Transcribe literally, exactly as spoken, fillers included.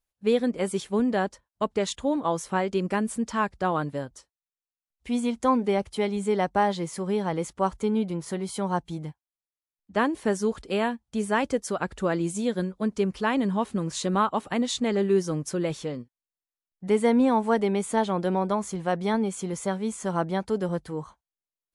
während er sich wundert, ob der Stromausfall den ganzen Tag dauern wird. Puis il tente d'actualiser la page et sourire à l'espoir ténu d'une solution rapide. Dann versucht er, die Seite zu aktualisieren und dem kleinen Hoffnungsschimmer auf eine schnelle Lösung zu lächeln. Des amis envoient des messages en demandant s'il va bien et si le service sera bientôt de retour.